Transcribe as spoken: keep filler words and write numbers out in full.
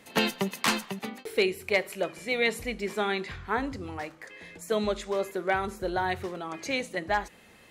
Face gets luxuriously designed hand mic. So much wealth surrounds the life of an artist, and that's